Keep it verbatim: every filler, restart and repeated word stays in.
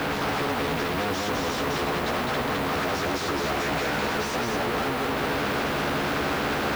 Attualmente non sono sotto contratto con una casa discografica, stanno lavorando